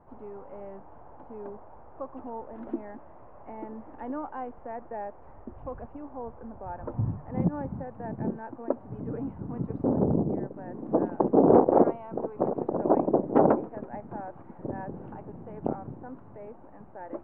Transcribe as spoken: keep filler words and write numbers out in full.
to do is to poke a hole in here. And I know I said that poke a few holes in the bottom, and I know I said that I'm not going to be doing winter sowing this year, but uh, here I am doing winter sowing because I thought that I could save um, some space inside it.